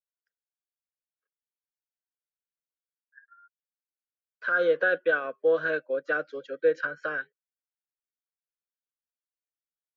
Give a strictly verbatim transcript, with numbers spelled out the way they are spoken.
他也代表波黑国家足球队参赛。